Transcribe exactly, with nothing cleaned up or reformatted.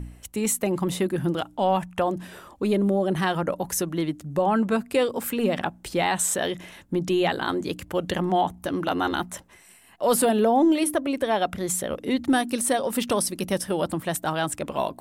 Den kom tjugo arton och genom åren här har det också blivit barnböcker och flera pjäser. Meddelan gick på Dramaten bland annat. Och så en lång lista på litterära priser och utmärkelser och förstås, vilket jag tror att de flesta har ganska bra